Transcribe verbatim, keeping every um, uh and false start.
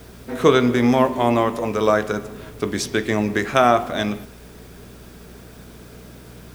I couldn't be more honored and delighted to be speaking on behalf and